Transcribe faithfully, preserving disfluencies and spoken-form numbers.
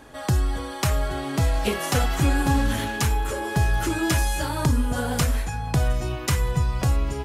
It's a cruel